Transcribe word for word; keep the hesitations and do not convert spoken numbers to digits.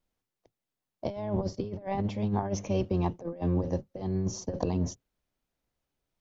Air was either entering or escaping at the rim with a thin, settling.